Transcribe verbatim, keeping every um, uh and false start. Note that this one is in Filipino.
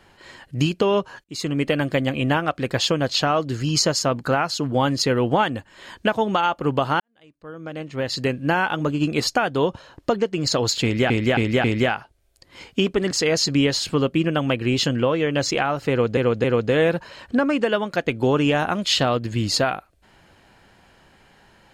Dito, isinumitan ng kanyang ina ang aplikasyon na Child Visa Subclass one oh one na kung maaprubahan ay permanent resident na ang magiging estado pagdating sa Australia. Ipinil sa S B S Filipino ng migration lawyer na si Alfe Roder na may dalawang kategorya ang child visa.